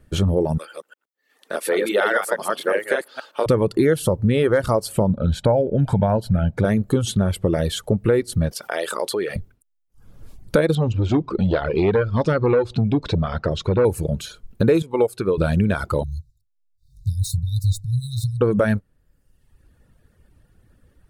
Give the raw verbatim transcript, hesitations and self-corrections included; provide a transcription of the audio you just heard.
Dus een Hollander. Na vele jaren van hard werken had hij wat eerst wat meer weg had van een stal omgebouwd naar een klein kunstenaarspaleis, compleet met eigen atelier. Tijdens ons bezoek een jaar eerder had hij beloofd een doek te maken als cadeau voor ons. En deze belofte wilde hij nu nakomen. We bij een